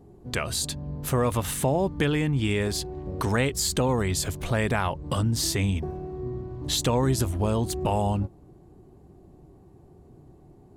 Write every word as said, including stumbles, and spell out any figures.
Dust. For over four billion years, great stories have played out unseen. Stories of worlds born,